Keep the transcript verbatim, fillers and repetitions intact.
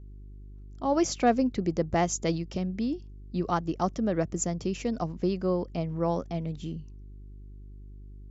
Always striving to be the best that you can be, you are the ultimate representation of vigor and raw energy.